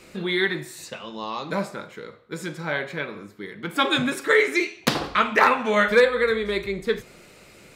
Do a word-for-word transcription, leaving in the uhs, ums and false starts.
Weird in so long. That's not true. This entire channel is weird. But something this crazy, I'm down for it. Today we're gonna be making tips